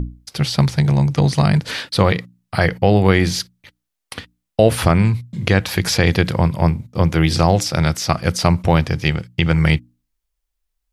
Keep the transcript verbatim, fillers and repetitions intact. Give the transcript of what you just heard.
or something along those lines. So I, I always often get fixated on, on, on the results, and at some, at some point it even, even made